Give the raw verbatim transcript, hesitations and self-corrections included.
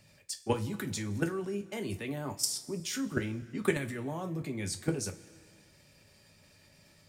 Well, you can do literally anything else. With TruGreen, you can have your lawn looking as good as a